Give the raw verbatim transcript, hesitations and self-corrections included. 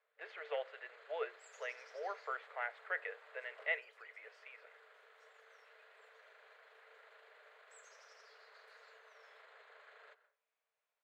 This resulted in Woods playing more first-class cricket than in any previous season.